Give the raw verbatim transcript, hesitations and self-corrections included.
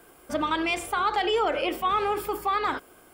ज़मान में साद अली और इरफान उर्फ फाना